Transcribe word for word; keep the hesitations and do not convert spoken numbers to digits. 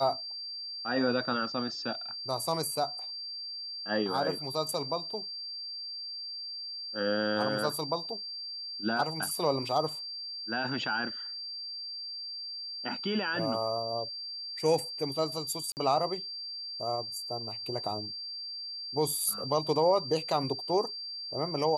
لا. ايوه ده كان عصام السقا. ده عصام السقا. ايوه عارف ايوه. مسلسل بالطو؟ عارف أه... مسلسل بالطو؟ لا. عارف المسلسل ولا مش عارف؟ لا مش عارف. احكي لي عنه. آه. شفت مسلسل سوتس بالعربي؟ طب استنى احكي لك عنه. بص، آه. بالطو دوت بيحكي عن دكتور، تمام، اللي هو